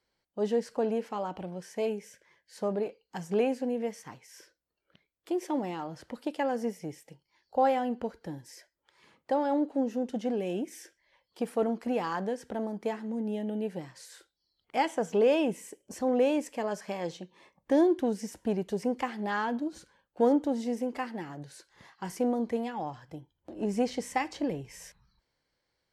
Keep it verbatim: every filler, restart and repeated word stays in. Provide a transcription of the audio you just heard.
Hoje eu escolhi falar para vocês sobre as leis universais. Quem são elas? Por que que elas existem? Qual é a importância? Então é um conjunto de leis que foram criadas para manter a harmonia no universo. Essas leis são leis que elas regem tanto os espíritos encarnados quanto os desencarnados. Assim mantém a ordem. Existem sete leis.